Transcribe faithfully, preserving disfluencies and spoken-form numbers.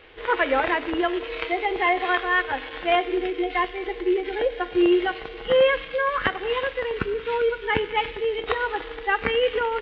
Maar ja, dat die jongens, dit en zij vragen. Wij zijn dit net als deze vliegen is, dat vliegen. Eerst nog, aber hier is er een zo iemand naar je tekst vliegen, dat weet je.